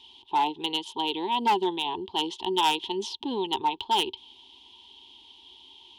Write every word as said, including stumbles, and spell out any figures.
Five minutes later, another man placed a knife and spoon at my plate.